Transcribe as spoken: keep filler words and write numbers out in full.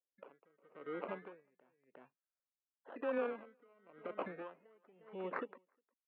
감성소설을 선보입니다. 십 여 년을 함께한 남자친구와 헤어진 후